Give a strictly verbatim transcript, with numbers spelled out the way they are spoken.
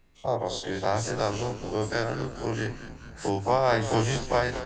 Ah, parce que là, c'est d'abord pour refaire un autre projet. Faut pas, il faut juste pas être